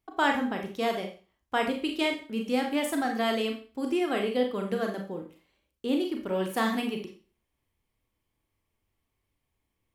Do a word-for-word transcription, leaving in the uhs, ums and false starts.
പാഠം പഠിക്കാതെ പഠിപ്പിക്കാൻ വിദ്യാഭ്യാസ മന്ത്രാലയം പുതിയ വഴികൾ കൊണ്ടുവന്നപ്പോൾ എനിക്ക് പ്രോത്സാഹനം കിട്ടി.